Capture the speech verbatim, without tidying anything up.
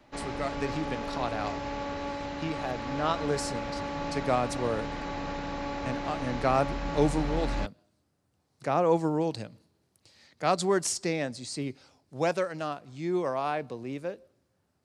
that he'd been caught out. He had not listened to God's word, and, uh, and God overruled him. God overruled him. God's word stands, you see, whether or not you or I believe it,